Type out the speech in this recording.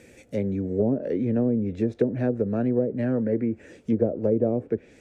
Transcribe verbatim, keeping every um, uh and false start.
and you want, you know, and you just don't have the money right now, or maybe you got laid off, but